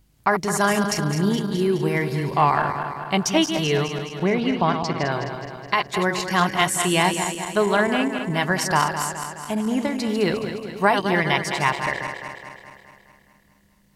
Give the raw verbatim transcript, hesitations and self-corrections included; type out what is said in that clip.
are designed to meet you where you are and take you where you want to go. At Georgetown S C S, the learning never stops, and neither do you. Write your next chapter.